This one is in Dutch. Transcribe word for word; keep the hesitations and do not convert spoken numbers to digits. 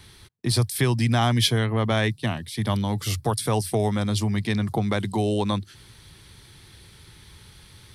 is dat veel dynamischer. Waarbij ik, ja, ik zie dan ook zo'n sportveld voor me. En dan zoom ik in en dan kom ik bij de goal. En dan